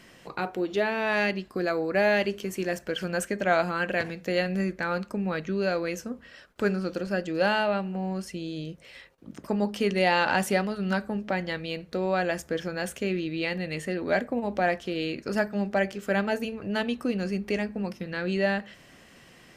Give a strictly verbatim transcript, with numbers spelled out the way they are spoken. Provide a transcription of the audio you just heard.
apoyar y colaborar y que si las personas que trabajaban realmente ya necesitaban como ayuda o eso, pues nosotros ayudábamos y como que le ha- hacíamos un acompañamiento a las personas que vivían en ese lugar como para que, o sea, como para que fuera más dinámico y no sintieran como que una vida